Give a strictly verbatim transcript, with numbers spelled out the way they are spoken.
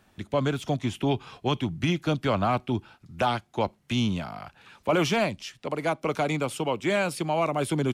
O Palmeiras conquistou ontem o bicampeonato da Copinha. Valeu, gente. Muito obrigado pelo carinho da sua audiência. Uma hora mais um minuto.